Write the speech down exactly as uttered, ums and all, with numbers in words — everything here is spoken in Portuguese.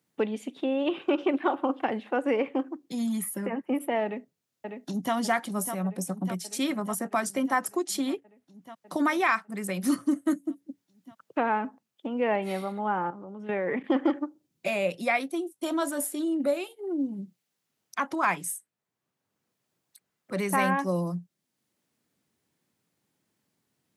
Por isso que que dá vontade de fazer, Isso. sendo sincera. Então, já que você é uma pessoa competitiva, você pode tentar discutir com uma I A, por exemplo. Tá, quem ganha? Vamos lá, vamos ver. É, e aí tem temas, assim, bem atuais. Por Tá. exemplo